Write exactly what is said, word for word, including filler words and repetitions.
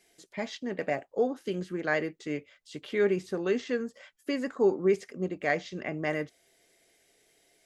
passionate about all things related to security solutions, physical risk mitigation and management.